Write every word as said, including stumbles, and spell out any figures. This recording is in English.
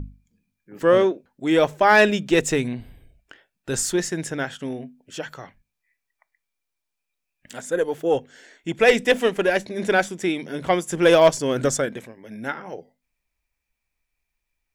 Bro, we are finally getting the Swiss international Xhaka. I said it before. He plays different for the international team and comes to play Arsenal and does something different. But now,